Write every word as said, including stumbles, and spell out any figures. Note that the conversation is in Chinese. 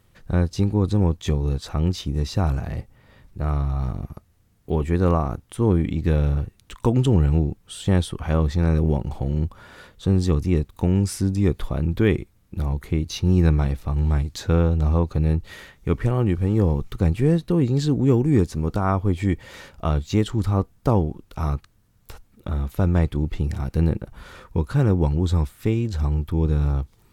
那经过这么久的长期的下来，那我觉得啦，作为一个公众人物，现在所还有现在的网红，甚至有自己的公司、自己的团队，然后可以轻易的买房买车，然后可能有漂亮女朋友，感觉都已经是无忧虑了，怎么大家会去呃接触他到啊呃贩卖毒品啊等等的？我看了网络上非常多的